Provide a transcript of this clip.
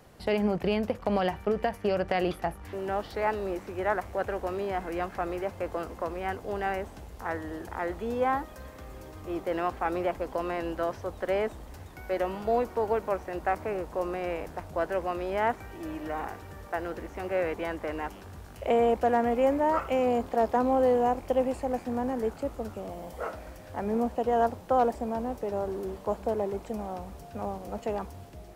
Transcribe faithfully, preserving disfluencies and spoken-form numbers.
mayores nutrientes como las frutas y hortalizas. No llegan ni siquiera a las cuatro comidas, habían familias que comían una vez al, al día y tenemos familias que comen dos o tres, pero muy poco el porcentaje que come las cuatro comidas y la, la nutrición que deberían tener. Eh, para la merienda eh, tratamos de dar tres veces a la semana leche porque a mí me gustaría dar toda la semana, pero el costo de la leche no, no, no llegamos.